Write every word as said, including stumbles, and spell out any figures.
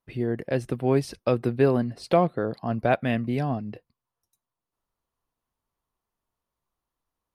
appeared as the voice of the villain Stalker on Batman Beyond.